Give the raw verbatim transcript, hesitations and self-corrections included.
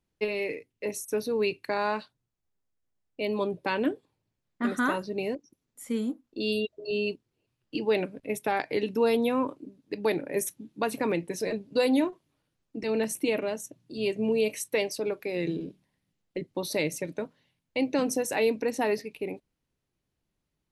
Eh, esto se ubica en Montana, en Ajá, Estados Unidos. sí. Y, y- y bueno, está el dueño, bueno, es básicamente es el dueño de unas tierras y es muy extenso lo que él, él posee, ¿cierto? Entonces hay empresarios que quieren